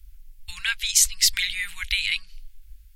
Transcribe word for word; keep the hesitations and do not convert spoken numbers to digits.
Undervisningsmiljøvurdering